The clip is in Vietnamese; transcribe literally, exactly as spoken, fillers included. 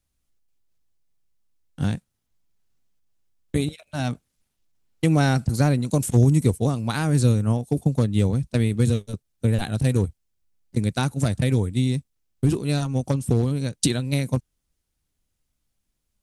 Đấy. Tuy nhiên là nhưng mà thực ra thì những con phố như kiểu phố Hàng Mã bây giờ nó cũng không còn nhiều ấy, tại vì bây giờ thời đại nó thay đổi thì người ta cũng phải thay đổi đi ấy. Ví dụ như một con phố chị đang nghe con